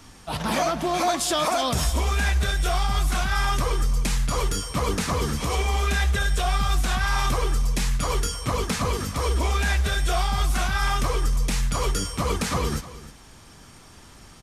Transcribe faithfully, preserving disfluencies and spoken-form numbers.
I have a pull my shot on. Who let the dogs out? Who, who, who, who, who let the dogs out? Who, who, who, who, who, who let the dogs out? Who, who, who, who.